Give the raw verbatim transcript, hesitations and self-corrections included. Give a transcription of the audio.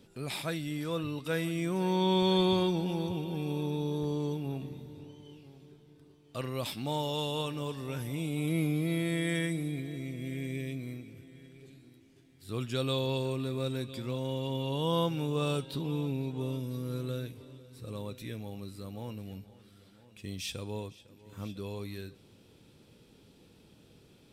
الحي القيوم الرحمن الرحيم ذو الجلال والإكرام وأتوب إليه. صلواتی امام زمانمون که این شباب هم دعای